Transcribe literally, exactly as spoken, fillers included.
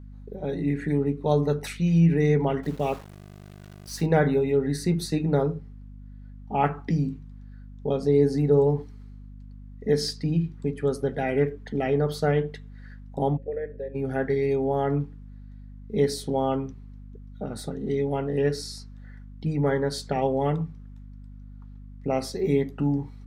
uh, if you recall the three-ray multipath scenario, your received signal R T was A zero S T, which was the direct line of sight component. Then you had A one S one, uh, sorry, A one S T minus tau one plus A two